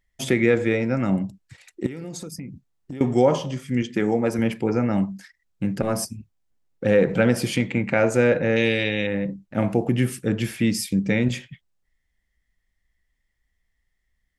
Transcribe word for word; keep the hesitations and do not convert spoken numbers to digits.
cheguei a ver ainda não. Eu não sou assim. Eu gosto de filmes de terror, mas a minha esposa não. Então, assim, é, para me assistir aqui em casa é, é um pouco dif- é difícil, entende?